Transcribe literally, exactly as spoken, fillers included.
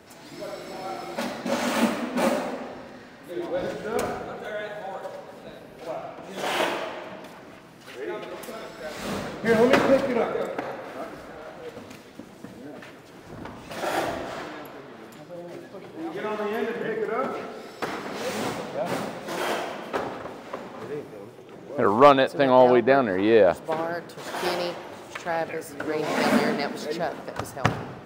Here, let me pick it up. Get on the end and pick it up. Gotta run that so thing all the way down there, yeah. Bart, Kenny, Travis, Randy down there, and that was Chuck that was helping.